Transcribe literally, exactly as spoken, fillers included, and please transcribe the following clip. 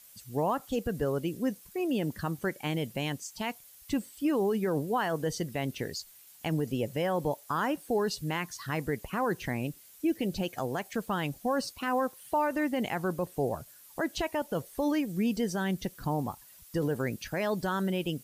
raw capability with premium comfort and advanced tech to fuel your wildest adventures. And with the available iForce Max hybrid powertrain, you can take electrifying horsepower farther than ever before. Or check out the fully redesigned Tacoma, delivering trail-dominating